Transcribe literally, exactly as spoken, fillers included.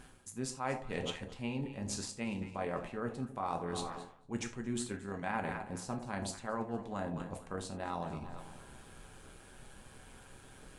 This high pitch attained and sustained by our Puritan fathers, which produced a dramatic and sometimes terrible blend of personality.